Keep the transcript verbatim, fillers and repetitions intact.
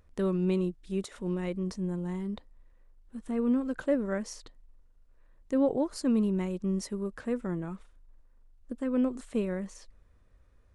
There were many beautiful maidens in the land, but they were not the cleverest. There were also many maidens who were clever enough, but they were not the fairest.